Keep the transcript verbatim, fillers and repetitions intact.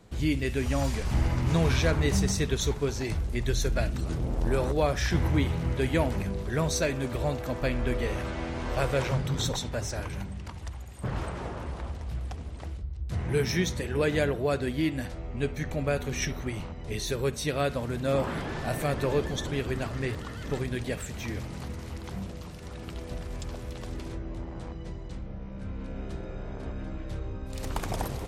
Yin et de Yang n'ont jamais cessé de s'opposer et de se battre. Le roi Shukui de Yang lança une grande campagne de guerre, ravageant tout sur son passage. Le juste et loyal roi de Yin ne put combattre Shukui et se retira dans le nord afin de reconstruire une armée pour une guerre future.